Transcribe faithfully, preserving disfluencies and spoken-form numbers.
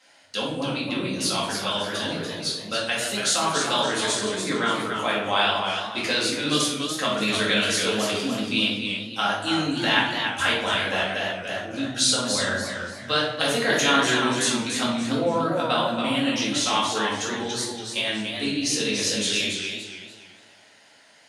don't want to be doing as software developers anyways. But I think software developers are still going to be around for quite a while because most most companies are going to still want to keep being uh, in that, that pipeline, that, that, that loop somewhere. But I think our jobs are going to become more about managing software and tools and babysitting essentially